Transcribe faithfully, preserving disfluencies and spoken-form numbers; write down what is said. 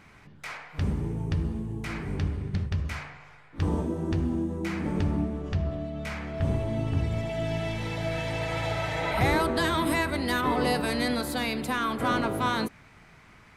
Held down heaven now, living in the same town, trying to find